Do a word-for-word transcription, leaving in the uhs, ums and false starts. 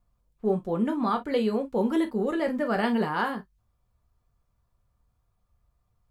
உன் பொண்ணும் மாப்பிள்ளையும் பொங்கலுக்கு ஊர்ல இருந்து வராங்களா?